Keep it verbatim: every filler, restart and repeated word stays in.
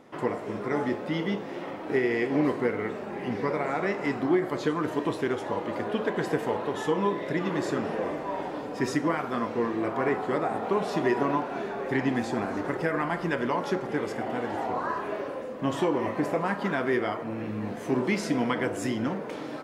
Con, con tre obiettivi, eh, uno per inquadrare e due che facevano le foto stereoscopiche. Tutte queste foto sono tridimensionali. Se si guardano con l'apparecchio adatto si vedono tridimensionali, perché era una macchina veloce e poteva scattare di fuori. Non solo, ma questa macchina aveva un furbissimo magazzino